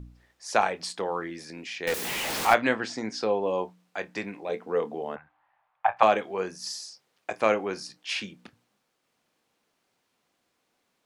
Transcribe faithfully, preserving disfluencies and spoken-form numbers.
side stories and shit. I've never seen Solo. I didn't like Rogue One. I thought it was I thought it was cheap.